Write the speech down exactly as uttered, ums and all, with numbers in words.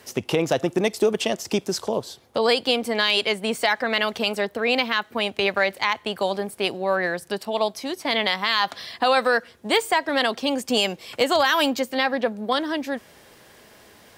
It's the Kings. I think the Knicks do have a chance to keep this close. The late game tonight is the Sacramento Kings are three and a half point favorites at the Golden State Warriors. The total two ten and a half. However, this Sacramento Kings team is allowing just an average of one hundred